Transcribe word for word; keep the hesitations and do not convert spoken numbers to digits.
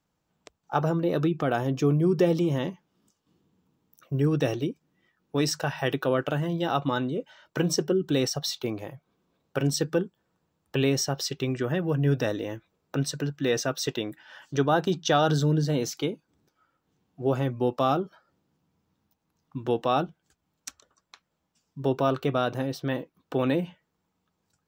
अब हमने अभी पढ़ा है जो न्यू दिल्ली हैं, न्यू दिल्ली वो इसका हेड क्वार्टर है, या आप मानिए प्रिंसिपल प्लेस ऑफ सिटिंग है। प्रिंसिपल प्लेस ऑफ सिटिंग जो है वो न्यू दिल्ली है, प्रिंसिपल प्लेस ऑफ सिटिंग। जो बाकी चार जोन्स हैं इसके वो हैं भोपाल, भोपाल भोपाल के बाद है इसमें पुणे,